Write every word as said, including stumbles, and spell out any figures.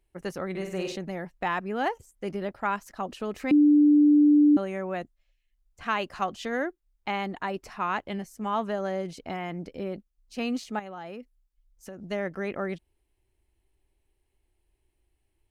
with this organization. They're fabulous. They did a cross-cultural training, familiar with Thai culture, and I taught in a small village, and it changed my life. So they're a great organization.